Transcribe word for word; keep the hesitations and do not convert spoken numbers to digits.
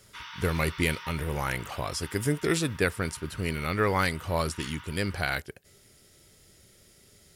there might be an underlying cause. Like, I think there's a difference between an underlying cause that you can impact